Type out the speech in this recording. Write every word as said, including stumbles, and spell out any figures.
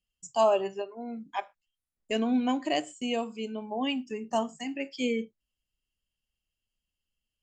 histórias. Eu não, eu não, não cresci ouvindo muito, então sempre que